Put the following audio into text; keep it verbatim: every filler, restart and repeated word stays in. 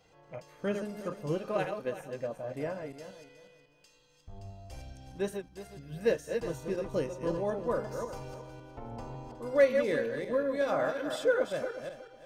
A prison for political activists, Miguel said. Yeah, yeah. This, this, this, it must be the place where Lord works. Right here, where we are, I'm sure of it.